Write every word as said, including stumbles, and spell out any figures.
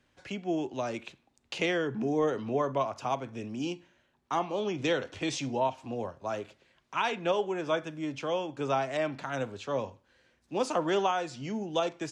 people like care more and more about a topic than me, I'm only there to piss you off more. Like, I know what it's like to be a troll because I am kind of a troll. Once I realize you like this